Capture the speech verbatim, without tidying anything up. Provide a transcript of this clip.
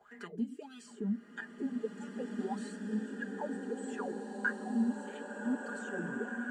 La définition intègre des réponses d'une construction anonymisée notationnelle.